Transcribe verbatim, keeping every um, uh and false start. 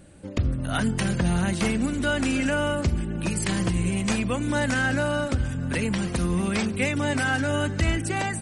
అంతగా ఏముందో నీలో గీసాలే నీ బొమ్మ నాలో ప్రేమతో ఇంకేమనాలో తెలిసే